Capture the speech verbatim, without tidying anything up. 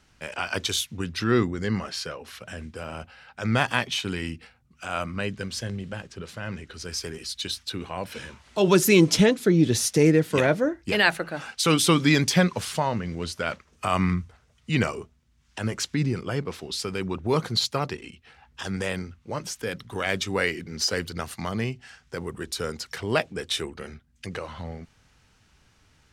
I, I just withdrew within myself, and uh, and that actually uh, made them send me back to the family because they said it's just too hard for him. Oh, was the intent for you to stay there forever? Yeah, yeah. In Africa. So, so the intent of farming was that, um, you know, an expedient labor force. So they would work and study. And then once they'd graduated and saved enough money, they would return to collect their children and go home.